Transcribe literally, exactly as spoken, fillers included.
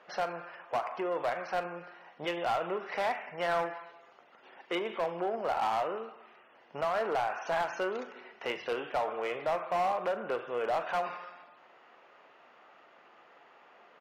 sanh hoặc chưa vãng sanh, nhưng ở nước khác nhau. Ý con muốn là ở nói là xa xứ, thì sự cầu nguyện đó có đến được người đó không?